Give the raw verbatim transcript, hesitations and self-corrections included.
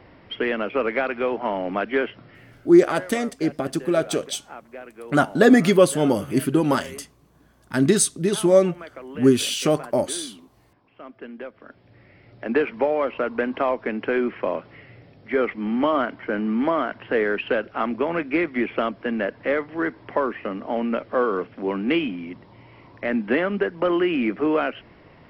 saying, I said, I got to go home. I just... We attend a particular church. Now, let me give us one more, if you don't mind. And this this one will shock us. Something different. And this voice I'd been talking to for just months and months here said, I'm going to give you something that every person on the earth will need, and them that believe, who I